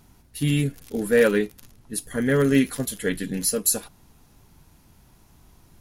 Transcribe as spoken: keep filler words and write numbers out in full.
P. ovale is primarily concentrated in sub-Saharan